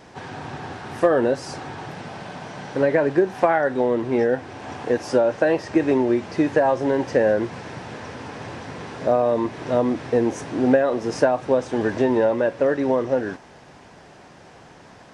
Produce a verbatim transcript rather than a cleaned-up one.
furnace, and I got a good fire going here. It's uh, Thanksgiving week two thousand ten. Um, I'm in the mountains of southwestern Virginia. I'm at thirty-one hundred.